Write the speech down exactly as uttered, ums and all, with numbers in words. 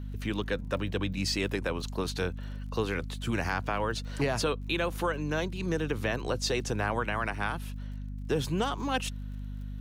If you look at W W D C, I think that was close to closer to two and a half hours. Yeah. So, you know, for a ninety-minute event, let's say it's an hour, an hour and a half, there's not much